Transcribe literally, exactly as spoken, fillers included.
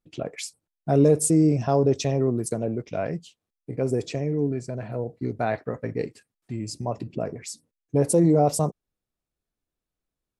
layers. And let's see how the chain rule is going to look like, because the chain rule is going to help you backpropagate these multipliers. Let's say you have some